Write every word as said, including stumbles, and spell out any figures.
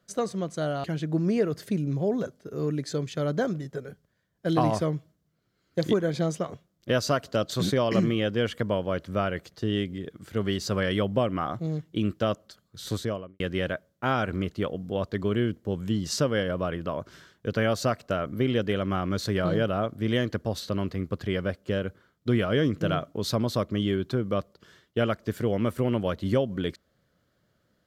Nästan som att så här, kanske gå mer åt filmhållet och liksom köra den biten nu. Eller ja. liksom, jag får ju den känslan. Jag har sagt att sociala medier ska bara vara ett verktyg för att visa vad jag jobbar med. Mm. Inte att sociala medier är mitt jobb och att det går ut på att visa vad jag gör varje dag. Utan jag har sagt det, vill jag dela med mig så gör mm. jag det. Vill jag inte posta någonting på tre veckor, då gör jag inte mm. det. Och samma sak med YouTube, att jag har lagt ifrån mig från att vara ett jobb liksom.